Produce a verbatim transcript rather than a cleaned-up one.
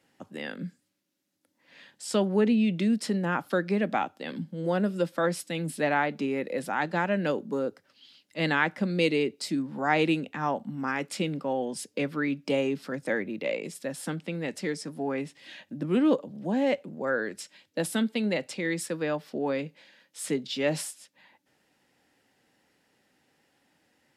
them. So what do you do to not forget about them? One of the first things that I did is I got a notebook and I committed to writing out my ten goals every day for thirty days. That's something that Terry Savoy, what words? That's something that Terry Savelle Foy suggests